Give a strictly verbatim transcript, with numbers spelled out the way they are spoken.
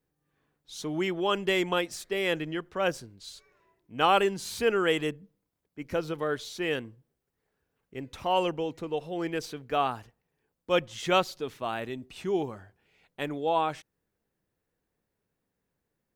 so we one day might stand in your presence, not incinerated because of our sin, intolerable to the holiness of God, but justified and pure and washed